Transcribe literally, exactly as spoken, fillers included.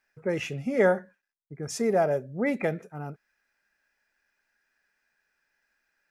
patient here, you can see that it weakened and then